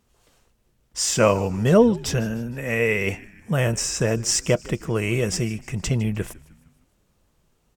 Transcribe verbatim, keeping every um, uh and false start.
So Milton, eh? Lance said skeptically as he continued to